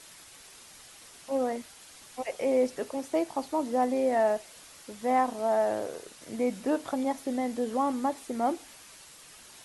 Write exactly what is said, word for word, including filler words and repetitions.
Ouais. Ouais, et je te conseille franchement d'y aller euh, vers euh, les deux premières semaines de juin maximum.